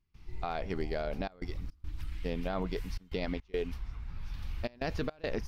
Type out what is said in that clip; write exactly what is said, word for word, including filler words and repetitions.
Alright, here we go. Now we're getting and now we're getting some damage in. And that's about it. It's